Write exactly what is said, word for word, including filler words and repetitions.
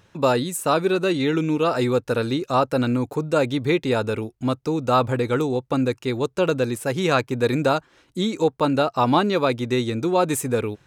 ಬಾಯಿ ಸಾವಿರದ ಏಳುನೂರ ಐವತ್ತರಲ್ಲಿ ಆತನನ್ನು ಖುದ್ದಾಗಿ ಭೇಟಿಯಾದರು ಮತ್ತು ದಾಭಡೆಗಳು ಒಪ್ಪಂದಕ್ಕೆ ಒತ್ತಡದಲ್ಲಿ ಸಹಿ ಹಾಕಿದ್ದರಿಂದ ಈ ಒಪ್ಪಂದ ಅಮಾನ್ಯವಾಗಿದೆ ಎಂದು ವಾದಿಸಿದರು.